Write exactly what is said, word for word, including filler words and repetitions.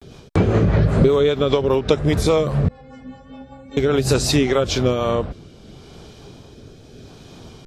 Bila jedna dobra utakmica. Igrali sa svi igrači na